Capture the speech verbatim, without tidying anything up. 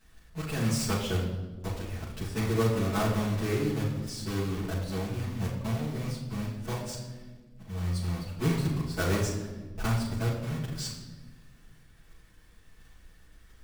What can such a body have to think about the night one day when it's so absorbing that all one's bright thoughts and one's most whimsical sallies pass without notice?